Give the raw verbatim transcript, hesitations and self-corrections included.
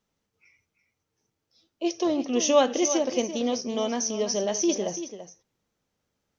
Esto incluyó a trece argentinos no nacidos en las islas.